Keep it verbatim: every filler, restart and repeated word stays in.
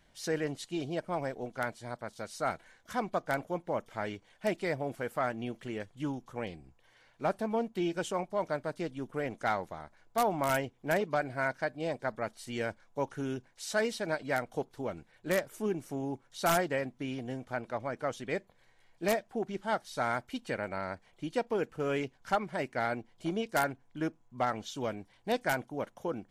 เซเลนสกี้เรียกร้องให้องค์การสหประชาชาติค้ำประกันความปลอดภัยให้แก่โรงไฟฟ้านิวเคลียร์ยูเครนรัฐมนตรีกระทรวงป้องกันประเทศยูเครนกล่าวว่าเป้าหมายในปัญหาขัดแย้งกับรัสเซียก็คือชัยชนะอย่างครบถ้วนและฟื้นฟูชายแดนปีหนึ่งพันเก้าร้อยเก้าสิบเอ็ดและผู้พิพากษาพิจารณาที่จะเปิดเผยคำให้การที่มีการลึบบางส่วนในการกวดค้น